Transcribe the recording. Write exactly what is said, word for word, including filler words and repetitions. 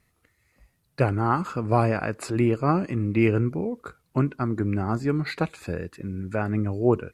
Danach war er als Lehrer in Derenburg und am Gymnasium Stadtfeld in Wernigerode